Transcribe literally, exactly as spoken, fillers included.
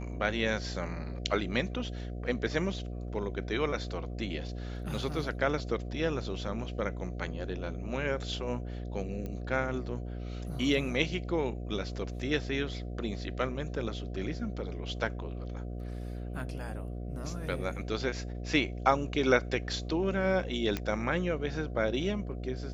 varios um, alimentos. Empecemos por lo que te digo, las tortillas. Nosotros acá las tortillas las usamos para acompañar el almuerzo con un caldo. Y en México las tortillas ellos principalmente las utilizan para los tacos, ¿verdad? Ah, claro. ¿No? ¿Verdad? Entonces, sí, aunque la textura y el tamaño a veces varían porque es